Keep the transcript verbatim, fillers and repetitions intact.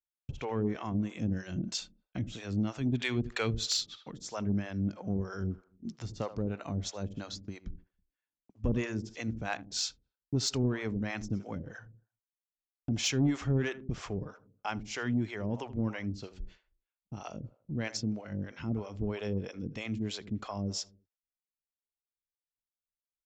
story on the internet. Actually has nothing to do with ghosts or Slenderman or the subreddit r slash no sleep, but is in fact the story of ransomware. I'm sure you've heard it before. I'm sure you hear all the warnings of uh, ransomware and how to avoid it and the dangers it can cause.